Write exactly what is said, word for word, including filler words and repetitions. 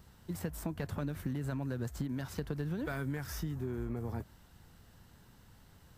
mille sept cent quatre-vingt-neuf Les Amants de la Bastille. Merci à toi d'être venu. Bah, merci de m'avoir accueilli.